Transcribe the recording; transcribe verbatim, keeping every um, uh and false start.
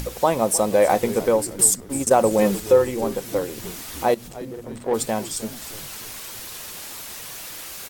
But playing on Sunday, I think the Bills squeeze out a win, thirty-one to thirty. I, I force down just